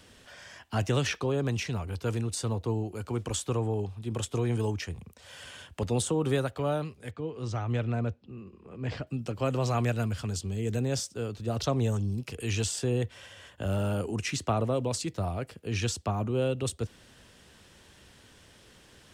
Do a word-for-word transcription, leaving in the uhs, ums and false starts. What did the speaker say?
A těhle školy je menšina, kde to je vynuceno tou jakoby prostorovou, tím prostorovým vyloučením. Potom jsou dvě takové jako záměrné, mecha, takové dva záměrné mechanismy. Jeden je, to dělá třeba Mělník, že si uh, určí spádové oblasti tak, že spáduje do spe-